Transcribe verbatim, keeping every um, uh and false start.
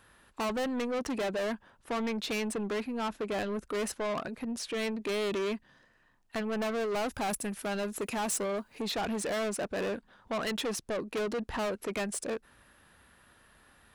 All then mingle together, forming chains and breaking off again with graceful, unconstrained gaiety. And whenever Love passed in front of the castle, he shot his arrows up at it, while Interest built gilded pallets against it.